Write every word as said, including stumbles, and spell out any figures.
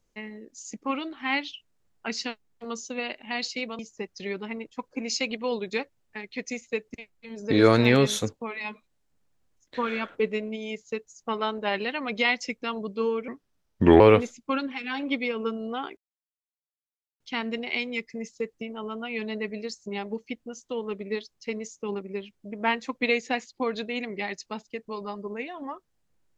e, sporun her aşaması ve her şeyi bana hissettiriyordu. Hani çok klişe gibi olacak. E, kötü hissettiğimizde Yo, niye vesaire hani olsun? spor yap, spor yap, bedenini iyi hisset falan derler ama gerçekten bu doğru. Doğru. Hani sporun herhangi bir alanına kendini en yakın hissettiğin alana yönelebilirsin. Yani bu fitness de olabilir, tenis de olabilir. Ben çok bireysel sporcu değilim gerçi basketboldan dolayı ama